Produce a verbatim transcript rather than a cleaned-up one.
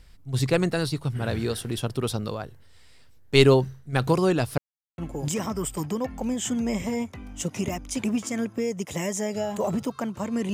Musicalmente ese disco es maravilloso, lo hizo Arturo Sandoval. Pero me acuerdo de la frase. जी हाँ दोस्तों, दोनों comment सुन में है जो कि रैप टीवी चैनल पे दिखलाया जाएगा, तो अभी तो कन्फर्म